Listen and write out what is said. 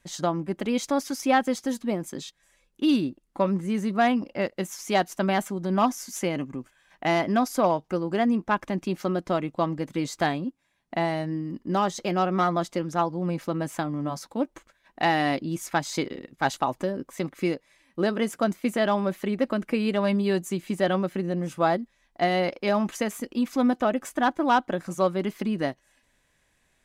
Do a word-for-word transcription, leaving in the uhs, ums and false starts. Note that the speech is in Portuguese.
As de ômega três estão associados a estas doenças. E, como dizia bem, associados também à saúde do nosso cérebro, uh, não só pelo grande impacto anti-inflamatório que o ômega três tem, um, nós, é normal nós termos alguma inflamação no nosso corpo, uh, e isso faz, faz falta. Sempre que lembrem-se quando fizeram uma ferida, quando caíram em miúdos e fizeram uma ferida no joelho, uh, é um processo inflamatório que se trata lá para resolver a ferida.